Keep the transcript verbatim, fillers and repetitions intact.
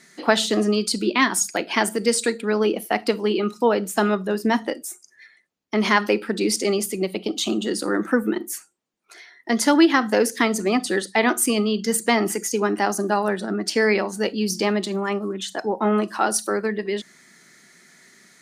Questions need to be asked, like, has the district really effectively employed some of those methods? And have they produced any significant changes or improvements? Until we have those kinds of answers, I don't see a need to spend sixty-one thousand dollars on materials that use damaging language that will only cause further division.